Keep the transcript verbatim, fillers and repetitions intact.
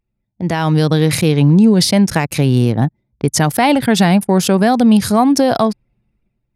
En daarom wil de regering nieuwe centra creëren. Dit zou veiliger zijn voor zowel de migranten als